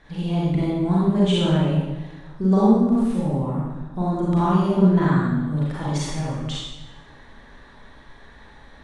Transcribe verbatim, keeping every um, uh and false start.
He had been one of a jury long before on the body of a man who had cut his throat.